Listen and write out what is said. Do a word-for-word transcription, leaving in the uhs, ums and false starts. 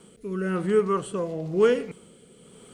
voulait un vieux beurre en bouée.